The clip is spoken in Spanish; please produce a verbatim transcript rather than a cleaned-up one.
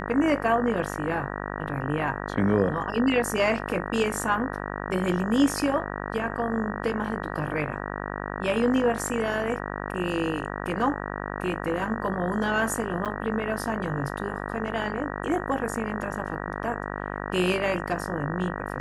Depende de cada universidad, en realidad, Sin duda. ¿no? Hay universidades que empiezan desde el inicio ya con temas de tu carrera. Y hay universidades que, que no, que te dan como una base los dos primeros años de estudios generales y después recién entras a facultad, que era el caso de mi profesor.